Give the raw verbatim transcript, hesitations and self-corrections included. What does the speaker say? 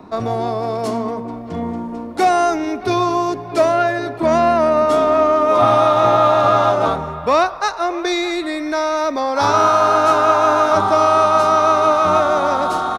con tutto il cuore, bambini innamorati.